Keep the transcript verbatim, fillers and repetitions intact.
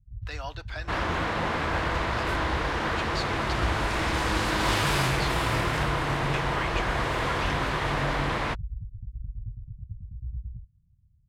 they all depend on emergency